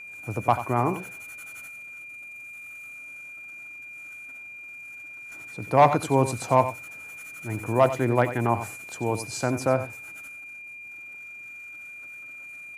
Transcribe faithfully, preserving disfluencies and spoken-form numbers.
of the background. So darker towards the top, and then gradually lightening off towards the centre.